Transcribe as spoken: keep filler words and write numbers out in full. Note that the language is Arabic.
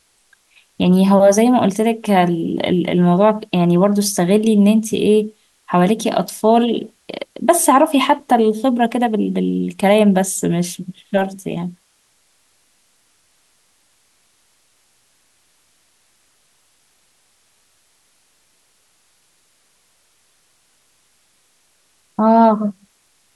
يعني هو زي ما قلت لك ال- ال- الموضوع يعني برضو استغلي ان انت ايه حواليكي اطفال، بس اعرفي حتى الخبرة كده بال- بالكلام، بس مش مش شرط يعني. اه